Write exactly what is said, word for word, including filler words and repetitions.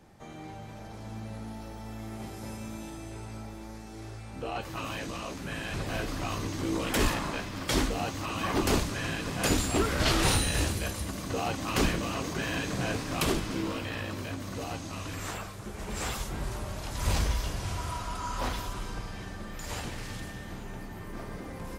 The time of man has come to an end. The time of man has come to an end. The time of man has come to an end. The time.